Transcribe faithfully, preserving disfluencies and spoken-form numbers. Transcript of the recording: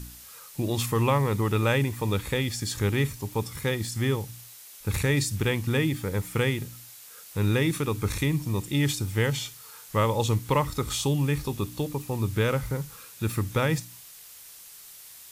Hoe ons verlangen door de leiding van de Geest is gericht op wat de Geest wil. De Geest brengt leven en vrede. Een leven dat begint in dat eerste vers, waar we als een prachtig zonlicht op de toppen van de bergen de verbijstering